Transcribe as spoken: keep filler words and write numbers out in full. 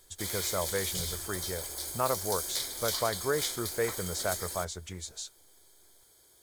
because salvation is a free gift, not of works, but by grace through faith in the sacrifice of Jesus.